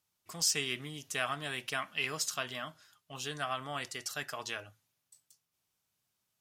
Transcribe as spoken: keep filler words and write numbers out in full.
Les conseillers militaires américains et australiens ont généralement été très cordiales.